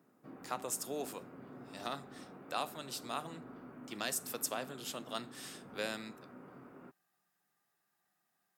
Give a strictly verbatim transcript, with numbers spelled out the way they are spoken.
Katastrophe. Ja, darf man nicht machen. Die meisten verzweifeln schon dran. Ähm,